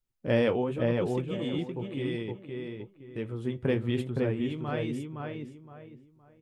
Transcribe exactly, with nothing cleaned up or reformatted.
É, hoje eu não É, hoje consegui eu não ir consegui ir porque porque teve os teve os imprevistos aí, imprevistos mas, aí, mas